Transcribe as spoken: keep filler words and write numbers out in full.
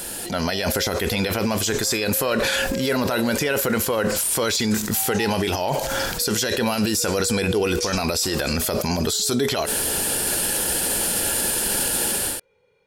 när man jämför saker och ting. Därför att man försöker se en för, genom att argumentera för, den för, för, sin, för det man vill ha, så försöker man visa vad det som är dåligt på den andra sidan. För att man, så det är klart.